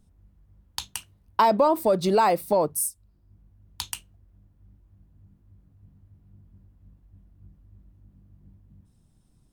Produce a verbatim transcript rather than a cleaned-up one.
I born for July fourth.